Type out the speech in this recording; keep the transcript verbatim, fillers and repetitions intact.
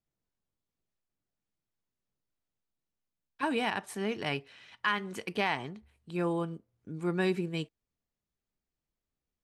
Oh yeah, absolutely. And again, you're removing the